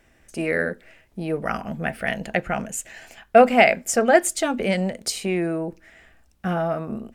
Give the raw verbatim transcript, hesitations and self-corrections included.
steer you wrong, my friend. I promise. Okay, so let's jump into um,